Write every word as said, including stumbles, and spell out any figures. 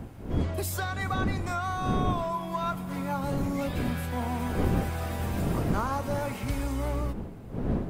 Does anybody know what we are looking for? Another hero.